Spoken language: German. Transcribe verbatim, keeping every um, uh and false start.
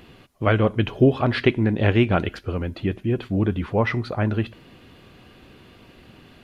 Weil dort mit hoch ansteckenden Erregern experimentiert wird, wurde die Forschungseinrichtung